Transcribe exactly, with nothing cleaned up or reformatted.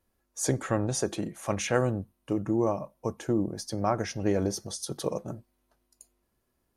Synchronicity von Sharon Dodua Otoo ist dem magischen Realismus zuzuordnen.